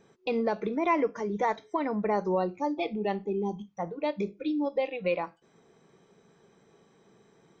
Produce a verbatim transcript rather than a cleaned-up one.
En la primera localidad fue nombrado alcalde durante la dictadura de Primo de Rivera.